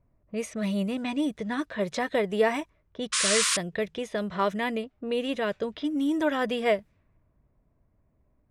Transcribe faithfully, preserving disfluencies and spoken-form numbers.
इस महीने मैंने इतना खर्चा कर दिया है कि कर्ज संकट की संभावना ने मेरी रातों की नींद उड़ा दी है।